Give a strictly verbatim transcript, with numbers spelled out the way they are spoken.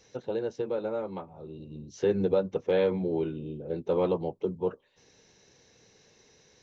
خلينا اسيبها لنا مع السن بقى، انت فاهم، وال... انت بقى لما بتكبر